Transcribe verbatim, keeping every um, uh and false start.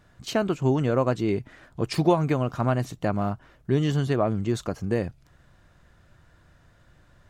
치안도 좋은 여러 가지 주거 환경을 감안했을 때 아마 류현진 선수의 마음이 움직였을 것 같은데